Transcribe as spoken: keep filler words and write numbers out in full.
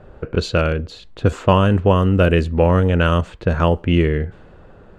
episodes to find one that is boring enough to help you